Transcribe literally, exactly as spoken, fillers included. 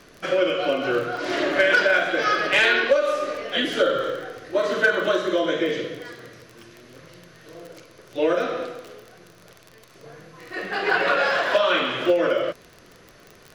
Toilet plunger. Fantastic. And what's, you sir, what's your favorite place to go on vacation? Florida? Fine, Florida.